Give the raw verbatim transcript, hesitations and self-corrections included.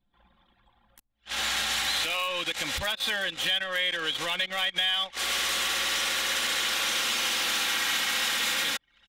So the compressor and generator is running right now.